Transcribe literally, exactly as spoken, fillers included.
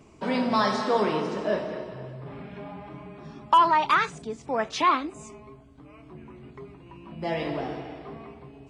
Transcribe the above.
Bring my stories to Earth. All I ask is for a chance. Very well.